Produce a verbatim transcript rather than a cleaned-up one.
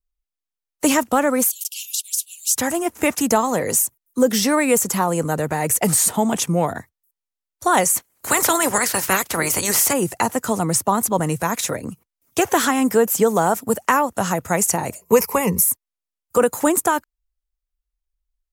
They have buttery soft cashmere sweaters starting at fifty dollars, luxurious Italian leather bags, and so much more. Plus, Quince only works with factories that use safe, ethical, and responsible manufacturing. Get the high-end goods you'll love without the high price tag with Quince. Go to quince dot com.